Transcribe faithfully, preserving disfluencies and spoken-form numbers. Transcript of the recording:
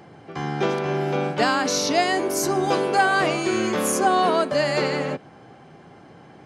Da scentzun da itzode